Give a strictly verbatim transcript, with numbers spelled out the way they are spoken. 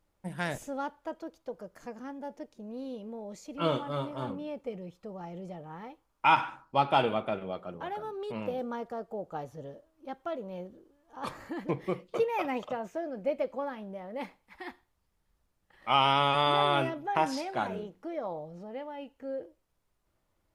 はいはい。座った時とかかがんだ時にもうお尻うんの割れ目が見うんうん。えてる人がいるじゃない。あ、わかるわかるわかるあれはわかる。見てうん。毎回後悔する。やっぱりね、あ綺麗な人はそういうの出てこないんだよね。でもやっあー、ぱり目は確かに。行くよ、それは行く。